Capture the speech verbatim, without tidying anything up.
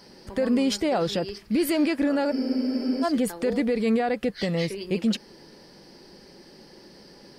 иштей алышат. Биз эмгек рыногунан кесиптерди бергенге аракеттенебиз. Экинчи